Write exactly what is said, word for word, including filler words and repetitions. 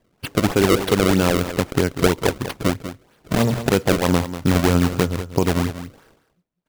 V prípade vektorový návrh, taký ako klasický. Áno, pretávame na diaľnice podobne.